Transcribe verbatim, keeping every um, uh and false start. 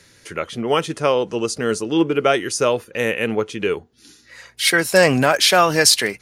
introduction. Why don't you tell the listeners a little bit about yourself and, and what you do? Sure thing. Nutshell history.